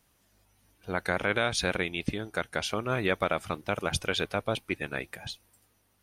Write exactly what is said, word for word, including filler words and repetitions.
La carrera se reinició en Carcasona ya para afrontar las tres etapas pirenaicas.